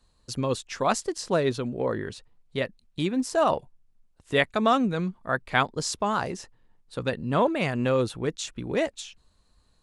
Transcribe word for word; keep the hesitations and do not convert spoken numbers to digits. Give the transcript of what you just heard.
his most trusted slaves and warriors. Yet even so, thick among them are countless spies, so that no man knows which be which.